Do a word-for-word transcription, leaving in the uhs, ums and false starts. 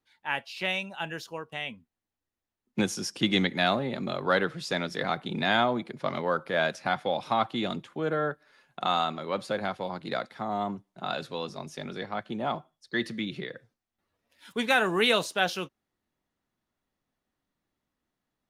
at Sheng underscore Peng. This is Keegan McNally. I'm a writer for San Jose Hockey Now. You can find my work at Half Wall Hockey on Twitter, uh, my website, half wall hockey dot com, uh, as well as on San Jose Hockey Now. It's great to be here. We've got a real special